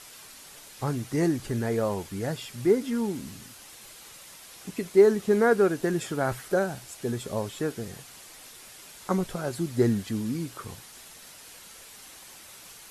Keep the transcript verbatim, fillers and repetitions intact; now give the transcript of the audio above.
آن دل که نیابیش بجوی. او که دل که نداره، دلش رفته است، دلش عاشقه، اما تو از او دلجویی کن.